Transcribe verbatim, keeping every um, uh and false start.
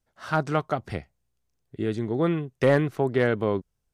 하드락 카페. 이어진 곡은 댄 포겔버그의